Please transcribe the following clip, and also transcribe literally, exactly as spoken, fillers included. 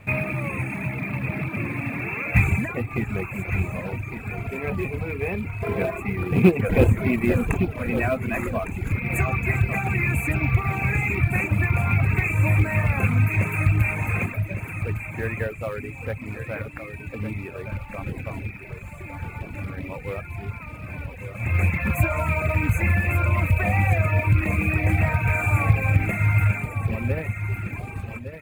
He's making some calls. You ready to move in? We got T V. We got T V. Right now it's an Xbox. Like security guards already checking your phone already immediately on his phone. Wondering what we're up to. One day.